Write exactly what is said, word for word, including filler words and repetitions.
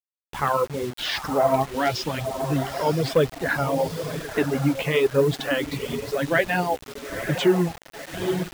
power moves, strong wrestling, the, almost like how in the U K those tag teams, like right now, the two